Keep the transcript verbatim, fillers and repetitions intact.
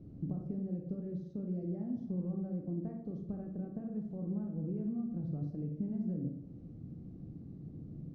Agrupación de Electores Soria ya en su ronda de contactos para tratar de formar gobierno tras las elecciones del